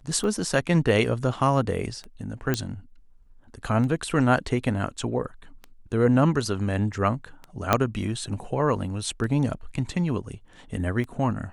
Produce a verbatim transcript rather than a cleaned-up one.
This was the second day of the holidays in the prison. The convicts were not taken out to work. There were numbers of men drunk. Loud abuse and quarreling was springing up continually in every corner.